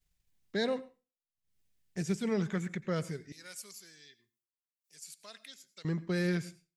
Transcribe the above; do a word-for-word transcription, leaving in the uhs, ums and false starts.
Pero esa es una de las cosas que puedes hacer. Ir a esos, eh, esos parques. También puedes